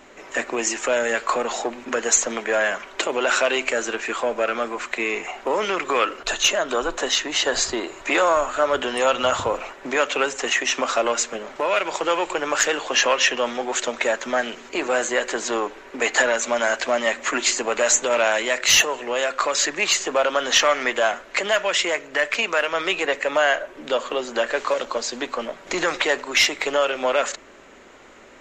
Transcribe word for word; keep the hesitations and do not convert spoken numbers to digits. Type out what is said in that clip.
یک وظیفه و یک کار خوب به دستم بیایم. تا بالاخره یکی از رفیقا برای من گفت که او نورگل تا چی اندازه تشویش هستی، بیا غم دنیا رو نخور، بیا تو از تشویش ما خلاص میدم. باور به خدا بکنه من خیلی خوشحال شدم. ما گفتم که حتما این وضعیت زو بهتر از من، حتما یک پول چیزی با دست داره، یک شغل و یک کاسبی چیزی برای من نشان میده که نباشه یک دکی برای من میگیره که من داخل از دکه کار کاسبی کنم. دیدم که یک گوشه کنار ما رفت.